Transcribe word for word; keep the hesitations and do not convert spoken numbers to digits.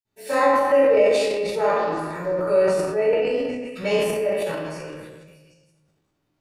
Fat privilege is valid and occurs rarely makes it attractive.